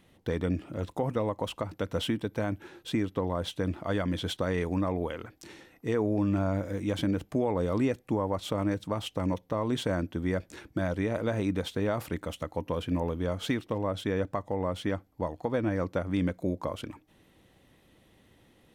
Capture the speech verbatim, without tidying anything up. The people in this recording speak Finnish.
teidän kohdalla, koska tätä syytetään siirtolaisten ajamisesta E U:n alueelle. E U:n jäsenet Puola ja Liettua ovat saaneet vastaanottaa lisääntyviä määriä Lähi-idästä ja Afrikasta kotoisin olevia siirtolaisia ja pakolaisia Valko-Venäjältä viime kuukausina.